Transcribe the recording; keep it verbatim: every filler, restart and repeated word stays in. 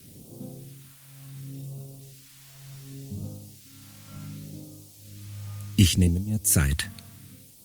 Ich nehme mir Zeit.